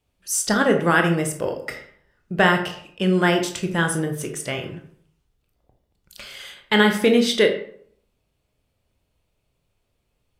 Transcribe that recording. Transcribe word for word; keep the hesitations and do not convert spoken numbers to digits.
started writing this book back in late two thousand sixteen. And I finished it